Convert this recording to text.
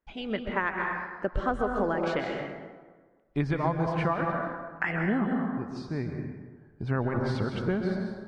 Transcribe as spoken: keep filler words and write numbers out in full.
Payment pack, the puzzle collection. Is it on this chart? I don't know. Let's see. Is there a way to search this?